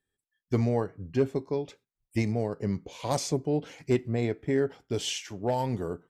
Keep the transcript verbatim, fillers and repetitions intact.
The more difficult, the more impossible it may appear, the stronger